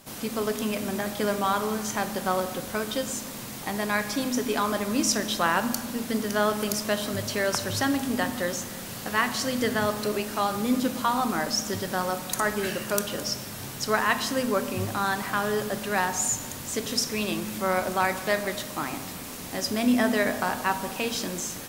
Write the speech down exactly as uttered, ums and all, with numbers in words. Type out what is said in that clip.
People looking at molecular models have developed approaches. And then our teams at the Almaden Research Lab, who've been developing special materials for semiconductors, have actually developed what we call ninja polymers to develop targeted approaches. So we're actually working on how to address citrus greening for a large beverage client. As many other uh, applications,